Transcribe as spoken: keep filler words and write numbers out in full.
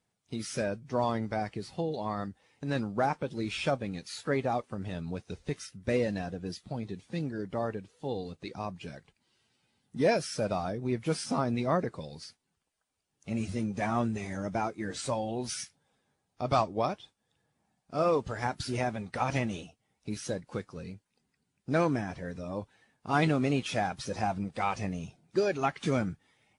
he said, drawing back his whole arm, and then rapidly shoving it straight out from him with the fixed bayonet of his pointed finger darted full at the object. "Yes," said I, "we have just signed the articles." "Anything down there about your souls?" "About what?" "Oh, perhaps you haven't got any," he said quickly. "No matter, though. I know many chaps that haven't got any. Good luck to 'em.